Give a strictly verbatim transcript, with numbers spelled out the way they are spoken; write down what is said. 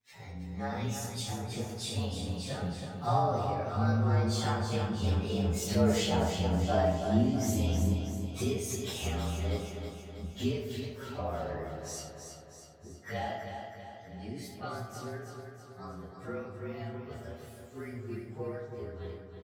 Nice chunk of change. All your online shopping and in-store shopping by using discounted gift cards. We've got a new sponsor on the program with a free report.